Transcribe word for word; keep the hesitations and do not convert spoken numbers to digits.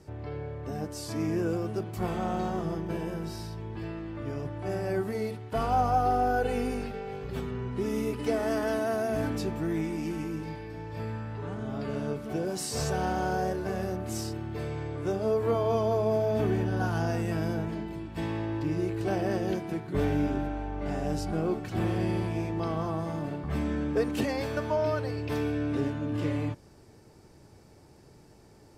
that sealed the promise. Your buried body began to breathe. Out of the silence, the roaring lion declared the grave has no claim on. Then came the morning.